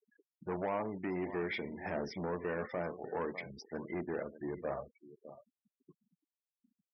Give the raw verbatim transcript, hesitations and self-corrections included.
The Wang Bi version has more verifiable origins than either of the above.